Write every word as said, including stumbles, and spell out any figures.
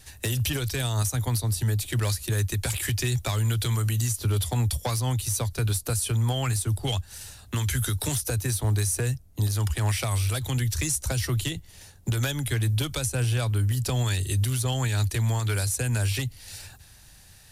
Et il pilotait un cinquante centimètres cubes lorsqu'il a été percuté par une automobiliste de trente-trois ans qui sortait de stationnement. Les secours n'ont pu que constater son décès. Ils ont pris en charge la conductrice, très choquée, de même que les deux passagères de huit ans et douze ans et un témoin de la scène âgé